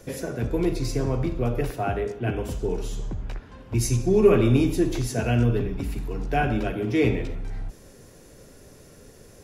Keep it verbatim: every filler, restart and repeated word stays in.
È stata come ci siamo abituati a fare l'anno scorso. Di sicuro all'inizio ci saranno delle difficoltà di vario genere,